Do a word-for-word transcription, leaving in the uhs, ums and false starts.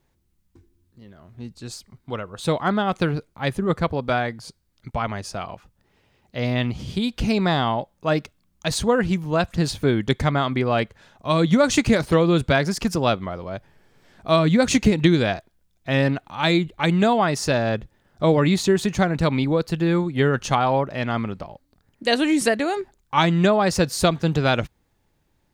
you know, it just, whatever. So I'm out there, I threw a couple of bags by myself, and he came out, like, I swear he left his food to come out and be like, oh, you actually can't throw those bags. This kid's eleven, by the way. Oh, uh, you actually can't do that. And I I know I said, oh, are you seriously trying to tell me what to do? You're a child and I'm an adult. That's what you said to him? I know I said something to that effect.